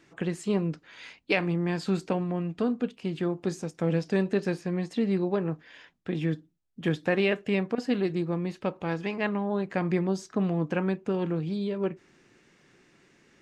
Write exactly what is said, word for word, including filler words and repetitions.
creciendo. Y a mí me asusta un montón porque yo pues hasta ahora estoy en tercer semestre y digo, bueno, pues yo, yo estaría a tiempo si les digo a mis papás, venga, no, eh, cambiemos como otra metodología,